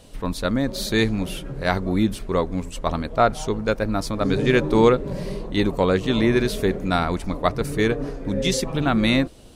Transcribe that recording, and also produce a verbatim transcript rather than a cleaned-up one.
pronunciamento, sermos é, arguídos por alguns dos parlamentares sobre determinação da mesa diretora e do colégio de líderes, feito na última quarta-feira, o disciplinamento